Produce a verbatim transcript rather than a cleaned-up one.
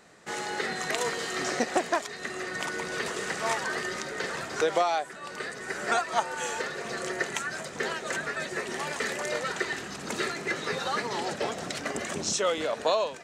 Say bye. Show you a boat.